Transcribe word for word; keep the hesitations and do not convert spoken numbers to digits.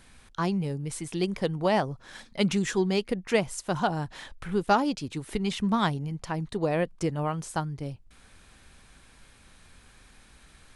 I know Missus Lincoln well, and you shall make a dress for her, provided you finish mine in time to wear at dinner on Sunday."